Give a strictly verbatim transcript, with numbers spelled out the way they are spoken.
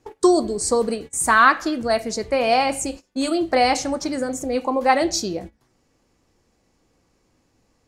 tudo sobre saque do F G T S e o empréstimo utilizando esse meio como garantia.